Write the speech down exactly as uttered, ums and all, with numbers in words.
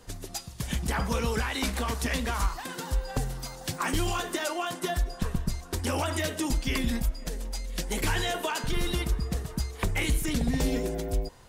Jangolo lari kautenga. And you want they wanted, they wanted to kill it. They can never kill it. It's in me.